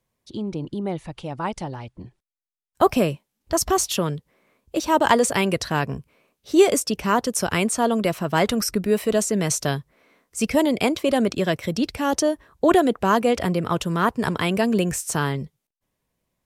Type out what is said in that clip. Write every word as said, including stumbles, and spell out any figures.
Ihnen den E-Mail-Verkehr weiterleiten. Okay, das passt schon. Ich habe alles eingetragen. Hier ist die Karte zur Einzahlung der Verwaltungsgebühr für das Semester. Sie können entweder mit Ihrer Kreditkarte oder mit Bargeld an dem Automaten am Eingang links zahlen.